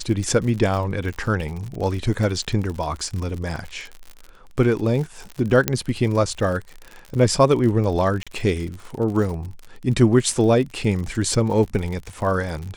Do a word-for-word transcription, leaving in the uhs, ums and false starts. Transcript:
did he set me down at a turning while he took out his tinder box and lit a match. But at length the darkness became less dark, and I saw that we were in a large cave, or room, into which the light came through some opening at the far end.